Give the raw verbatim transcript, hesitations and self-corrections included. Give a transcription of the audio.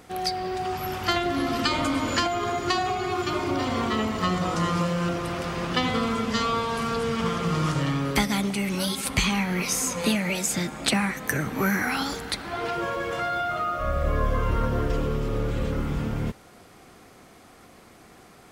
But underneath Paris, there is a darker world.